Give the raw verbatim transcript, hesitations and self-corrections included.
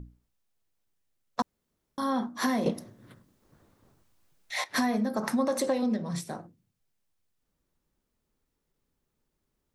あ、はい。はい。なんか友達が読んでました。